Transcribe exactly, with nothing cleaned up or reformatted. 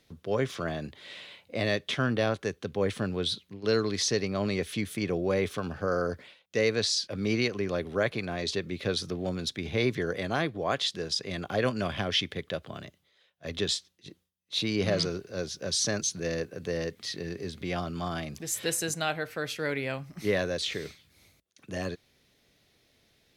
boyfriend. And it turned out that the boyfriend was literally sitting only a few feet away from her. Davis immediately like recognized it because of the woman's behavior. And I watched this and I don't know how she picked up on it. I just, she has mm-hmm. a, a, a sense that, that is beyond mine. This, this is not her first rodeo. Yeah, that's true. That